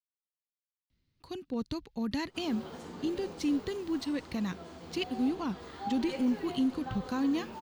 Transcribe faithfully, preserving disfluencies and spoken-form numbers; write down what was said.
ᱠᱷᱚᱱ ᱯᱚᱛᱚᱵ ᱚᱨᱰᱟᱨ ᱮᱢ ᱤᱧ ᱫᱚ ᱪᱤᱱᱛᱟᱹᱧ ᱵᱩᱡᱷᱟᱹᱣᱮᱫ ᱠᱟᱱᱟ ᱾ ᱪᱮᱫ ᱦᱩᱭᱩᱜᱼᱟ ᱡᱩᱫᱤ ᱩᱱᱠᱩ ᱤᱧ ᱠᱚ ᱴᱷᱚᱠᱟᱣ ᱤᱧᱟ ?